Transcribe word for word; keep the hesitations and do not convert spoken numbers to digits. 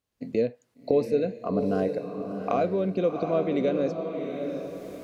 කෝසල අමරනායක ආයුබෝවන් කියලා ඔබතුමා පිළිගන්නවා